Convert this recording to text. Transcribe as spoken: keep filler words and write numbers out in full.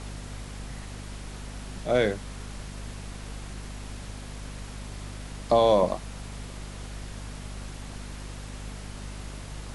ايوه. اه.